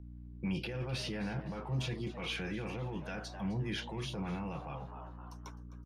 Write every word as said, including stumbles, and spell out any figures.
Miquel Veciana va aconseguir persuadir els revoltats amb un discurs demanant la pau.